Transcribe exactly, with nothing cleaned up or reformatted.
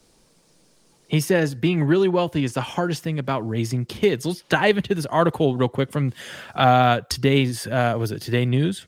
He says, being really wealthy is the hardest thing about raising kids. Let's dive into this article real quick from uh, today's, uh, was it Today News?